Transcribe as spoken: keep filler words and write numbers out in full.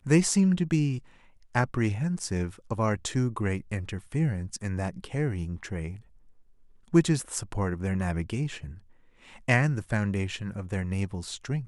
They seem to be apprehensive of our too great interference in that carrying trade, which is the support of their navigation, and the foundation of their naval strength.